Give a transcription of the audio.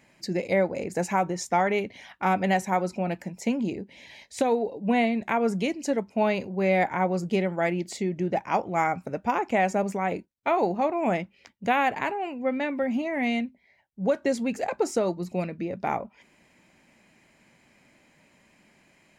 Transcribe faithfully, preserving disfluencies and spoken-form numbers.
to the airwaves. That's how this started. Um, and that's how it's going to continue. So when I was getting to the point where I was getting ready to do the outline for the podcast, I was like, oh, hold on, God, I don't remember hearing what this week's episode was going to be about.